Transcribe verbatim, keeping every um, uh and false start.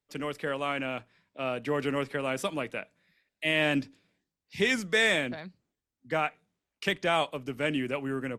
to North Carolina, uh, Georgia, North Carolina, something like that. And his band okay. got kicked out of the venue that we were going to